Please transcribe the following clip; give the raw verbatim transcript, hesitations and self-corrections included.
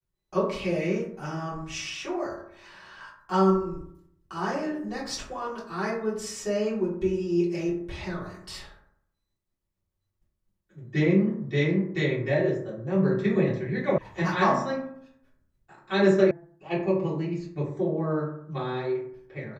Okay, um, sure. Um, I next one I would say would be a parent. Ding, ding, ding. That is the number two answer. You're going. And Wow. honestly, honestly, I put police before my parents.